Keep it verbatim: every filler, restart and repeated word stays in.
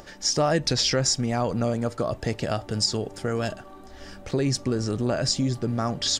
Started to stress me out knowing I've got to pick it up and sort through it. Please Blizzard, let us use the mount